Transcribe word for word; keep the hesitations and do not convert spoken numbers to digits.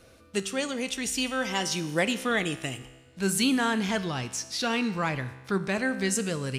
The trailer hitch receiver has you ready for anything. The xenon headlights shine brighter for better visibility.